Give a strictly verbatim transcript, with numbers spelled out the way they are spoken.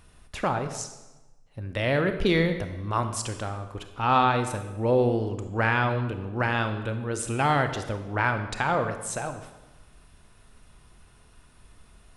thrice, and there appeared the monster dog with eyes that rolled round and round and were as large as the round tower itself.